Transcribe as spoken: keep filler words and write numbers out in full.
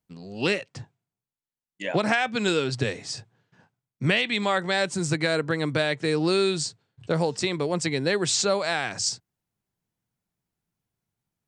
lit. Yeah. What happened to those days? Maybe Mark Madsen's the guy to bring them back. They lose their whole team, but once again, they were so ass.